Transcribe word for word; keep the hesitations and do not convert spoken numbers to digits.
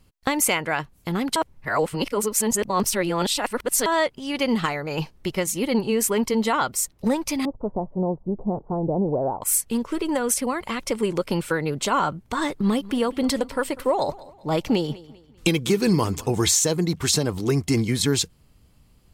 I'm Sandra, and I'm But you didn't hire me because you didn't use LinkedIn Jobs. LinkedIn has professionals you can't find anywhere else, including those who aren't actively looking for a new job, but might be open to the perfect role, like me. In a given month, over seventy percent of LinkedIn users